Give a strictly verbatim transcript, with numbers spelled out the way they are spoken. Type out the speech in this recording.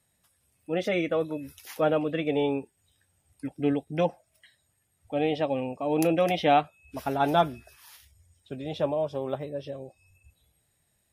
Muna siya gitawag og kuha na mo diri kining lukdo-lukdo. Kuha na siya kung kaunon daw ni siya makalanag. So din siya mao so lahi na siya.